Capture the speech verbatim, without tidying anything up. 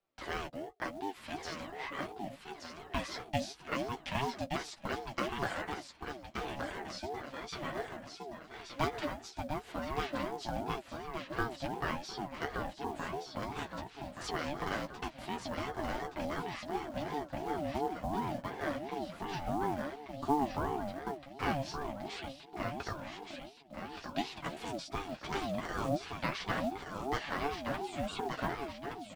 Tragen an die Fenster, an die Fenster. Es ist eine kalte Nacht. Dann tanzt du da vorne rein, so nach vorne, auf dem weißen, auf dem weißen Lack. Zwei Grad, Fischberger, Blau, Blau, Blau, behaglich, verschwunden, Kobold, Gassengeschichte, Gassengeschichte. Dicht am Fenster, kleine Haus, da stand, da stand, süße Brand.